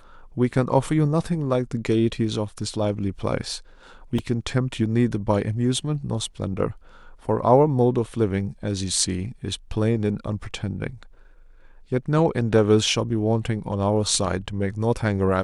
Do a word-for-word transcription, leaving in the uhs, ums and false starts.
We can offer you nothing like the gaieties of this lively place. We can tempt you neither by amusement nor splendor, for our mode of living, as you see, is plain and unpretending. Yet no endeavours shall be wanting on our side to make Northanger